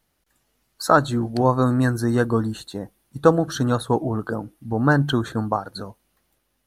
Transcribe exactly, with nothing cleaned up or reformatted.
Wsadził głowę między jego liście i to mu przyniosło ulgę, bo męczył się bardzo.